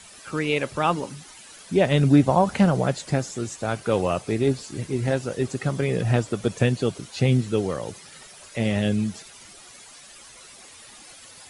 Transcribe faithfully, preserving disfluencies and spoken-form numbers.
create a problem. Yeah, and we've all kind of watched Tesla's stock go up. It is, it has, a, it's a company that has the potential to change the world, and